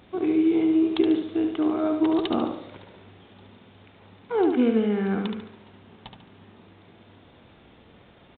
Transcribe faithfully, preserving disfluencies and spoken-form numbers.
Isn't he just adorable? Oh. Look at him.